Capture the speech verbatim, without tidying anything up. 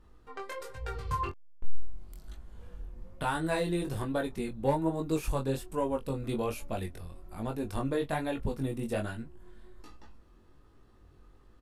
টাঙ্গাইলের ধনবাড়িতে বঙ্গবন্ধু স্বদেশ প্রবর্তন দিবস পালিত। আমাদের ধনবাড়ি টাঙ্গাইল প্রতিনিধি জানান,